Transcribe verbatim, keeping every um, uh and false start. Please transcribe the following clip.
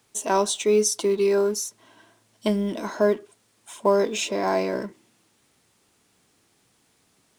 Elstree Studios in Hertfordshire.